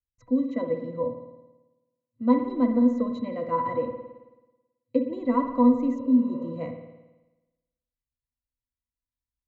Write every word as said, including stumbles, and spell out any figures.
School चल रही हो। मन ही मन वह सोचने लगा, अरे इतनी रात कौन सी स्कूल होती है।